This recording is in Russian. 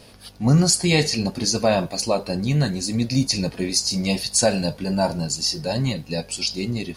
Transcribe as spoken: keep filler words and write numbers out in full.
Мы настоятельно призываем посла Танина незамедлительно провести неофициальное пленарное заседание для обсуждения реформы.